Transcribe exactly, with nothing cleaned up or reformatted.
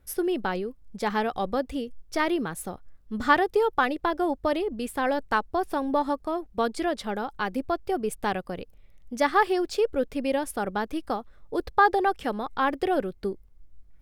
ମୌସୁମୀ ବାୟୁ, ଯାହାର ଅବଧି ଚାରି ମାସ, ଭାରତୀୟ ପାଣିପାଗ ଉପରେ ବିଶାଳ ତାପ ସଂବହକ ବଜ୍ରଝଡ଼ ଆଧିପତ୍ୟ ବିସ୍ତାର କରେ, ଯାହା ହେଉଛି ପୃଥିବୀର ସର୍ବାଧିକ ଉତ୍ପାଦନକ୍ଷମ ଆର୍ଦ୍ର ଋତୁ ।